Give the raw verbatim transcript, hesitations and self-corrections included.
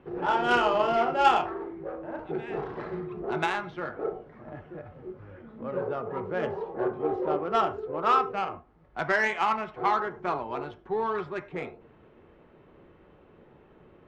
No, no, no. A man, sir. What does that profess? What will stop with us? What art thou? A very honest-hearted fellow, and as poor as the king.